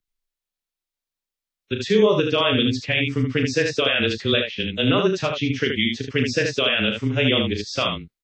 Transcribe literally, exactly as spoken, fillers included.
The two other diamonds came from Princess Diana's collection, another touching tribute to Princess Diana from her youngest son.